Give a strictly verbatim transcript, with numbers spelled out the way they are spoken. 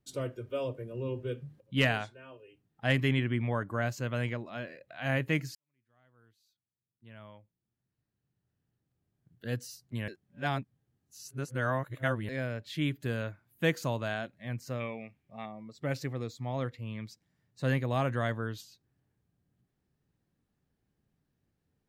start developing a little bit of yeah. personality. I think they need to be more aggressive. I think I, I think so many drivers, you know, it's you know not this they're all uh, cheap to fix all that, and so um, especially for those smaller teams. So I think a lot of drivers